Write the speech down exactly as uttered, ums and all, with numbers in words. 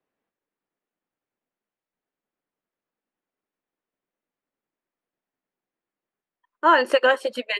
Olha, você gosta de ver